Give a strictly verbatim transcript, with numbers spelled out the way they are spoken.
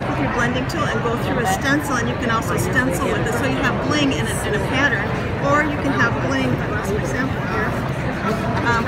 With your blending tool and go through a stencil, and you can also stencil with it, so you have bling in a, in a pattern, or you can have bling, I lost my sample here, um,